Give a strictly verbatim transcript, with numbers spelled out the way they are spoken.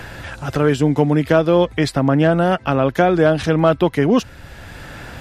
A través de un comunicado esta mañana, al alcalde Ángel Mato, que busca